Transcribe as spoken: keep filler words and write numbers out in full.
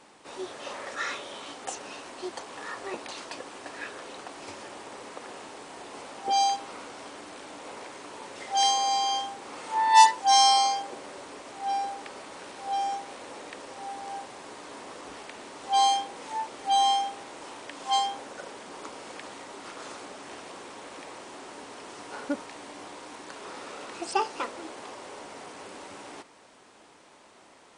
Be quiet. I think I want you to Is that something?